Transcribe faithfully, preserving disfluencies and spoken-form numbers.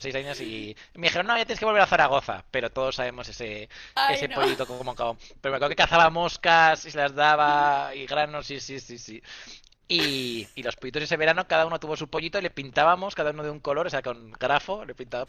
seis años y me dijeron, no, ya tienes que volver a Zaragoza, pero todos sabemos ese, Ay, ese no. pollito como acabó. Pero me acuerdo que cazaba moscas y se las daba y granos, sí, sí, sí, sí. Y, y los pollitos ese verano, cada uno tuvo su pollito y le pintábamos, cada uno de un color, o sea, con grafo, le pintábamos